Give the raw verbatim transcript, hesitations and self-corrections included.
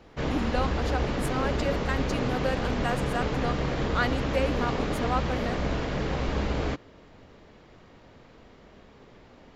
भिल्लो अशा उत्सवांचेर तांची नदर अंदाज जातलो आनी ते ह्या उत्सवा कडल्यान